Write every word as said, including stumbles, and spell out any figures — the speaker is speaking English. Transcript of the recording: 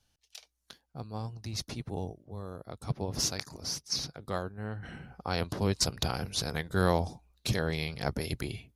Among these people were a couple of cyclists, a gardener I employed sometimes, and a girl carrying a baby.